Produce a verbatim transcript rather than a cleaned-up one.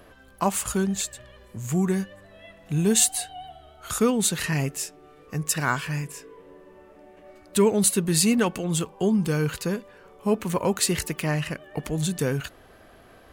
afgunst, woede, lust, gulzigheid en traagheid. Door ons te bezinnen op onze ondeugden, hopen we ook zicht te krijgen op onze deugd.